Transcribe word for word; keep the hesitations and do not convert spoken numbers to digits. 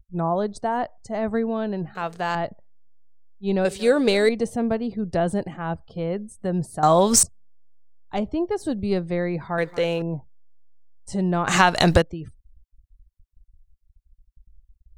acknowledge that to everyone and have that, you know, if you're married to somebody who doesn't have kids themselves, I think this would be a very hard thing to not have empathy.